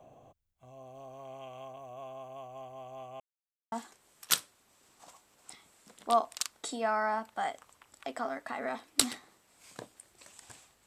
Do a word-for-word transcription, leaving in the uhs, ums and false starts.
Well, Kiara, but I call her Kyra.